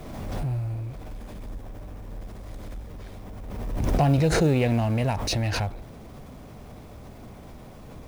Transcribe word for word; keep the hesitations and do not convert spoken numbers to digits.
ตอนนี้ก็คือยังนอนไม่หลับใช่ไหมครับ